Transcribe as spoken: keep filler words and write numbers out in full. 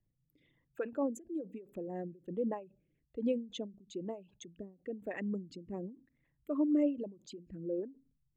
Vẫn còn rất nhiều việc phải làm về vấn đề này, thế nhưng trong cuộc chiến này chúng ta cần phải ăn mừng chiến thắng. Và hôm nay là một chiến thắng lớn.